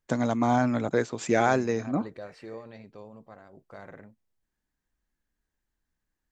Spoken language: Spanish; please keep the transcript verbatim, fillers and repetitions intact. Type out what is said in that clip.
están a la mano, las redes Sí, sociales, las ¿no? aplicaciones y todo uno para buscar